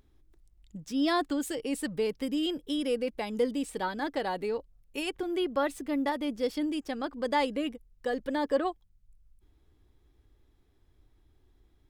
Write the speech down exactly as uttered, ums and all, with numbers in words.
जि'यां तुस इस बेहतरीन हीरे दे पैंडल दी सराह्ना करा दे ओ, एह् तुं'दी बरसगंढा दे जशन दी चमक बधाई देग, कल्पना करो।